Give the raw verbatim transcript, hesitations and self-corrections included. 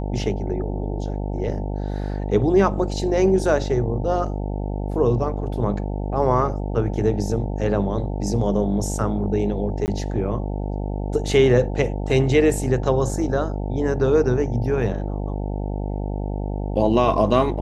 bir şekilde yolun olacak diye. E bunu yapmak için en güzel şey burada Frodo'dan kurtulmak. Ama tabii ki de bizim eleman, bizim adamımız Sam burada yine ortaya çıkıyor. T- şeyle, pe- tenceresiyle, tavasıyla yine döve döve gidiyor yani adam. Vallahi adam